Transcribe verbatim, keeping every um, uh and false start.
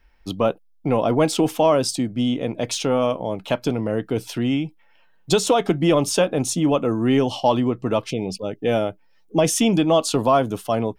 But, you know, I went so far as to be an extra on Captain America three, just so I could be on set and see what a real Hollywood production was like. Yeah. My scene did not survive the final